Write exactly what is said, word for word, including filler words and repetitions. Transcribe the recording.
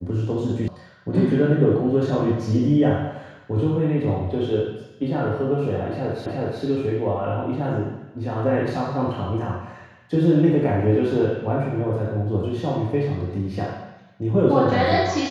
不是都是剧我就觉得那个工作效率极低呀。我就会那种就是一下子喝个水啊，一下子吃一下子吃个水果啊，然后一下子你想要在沙发上躺一躺，就是那个感觉就是完全没有在工作，就效率非常地低下。你会有这我觉种感觉吗？得其